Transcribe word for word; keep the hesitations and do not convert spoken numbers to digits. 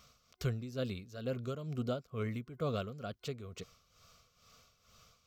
थंडी जाली जाल्यार गरम दुदांत हळदी पिठो घालून रातचें घेवचें.